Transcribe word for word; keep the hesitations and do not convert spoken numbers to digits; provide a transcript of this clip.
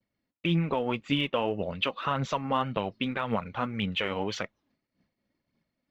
邊個會知道黃竹坑深灣道邊間雲吞麵最好食